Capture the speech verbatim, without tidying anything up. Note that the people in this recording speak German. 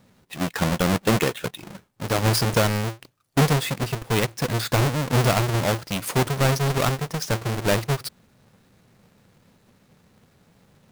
wie kann man damit denn Geld verdienen? Und daraus sind dann unterschiedliche Projekte entstanden, unter anderem auch die Fotoreisen, die du anbietest, da kommen wir gleich noch zu.